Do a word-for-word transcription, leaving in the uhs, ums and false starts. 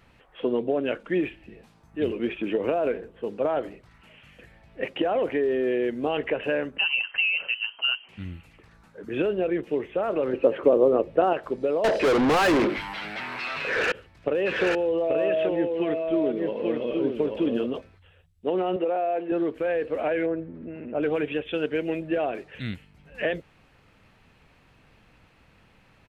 sono buoni acquisti, io l'ho visto giocare, sono bravi. È chiaro che manca sempre, mm. bisogna rinforzarla questa squadra in attacco. Belotti ormai preso, da, preso l'infortunio, l'infortunio no? Non andrà agli europei, alle qualificazioni per i mondiali. Mm. È